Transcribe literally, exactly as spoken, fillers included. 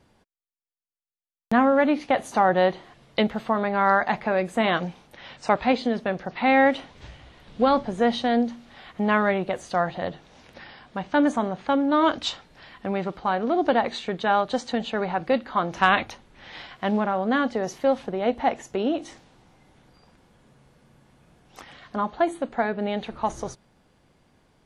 Now we're ready to get started in performing our echo exam. So our patient has been prepared, well positioned, and now we're ready to get started. My thumb is on the thumb notch, and we've applied a little bit extra gel just to ensure we have good contact. And what I will now do is feel for the apex beat, and I'll place the probe in the intercostal space.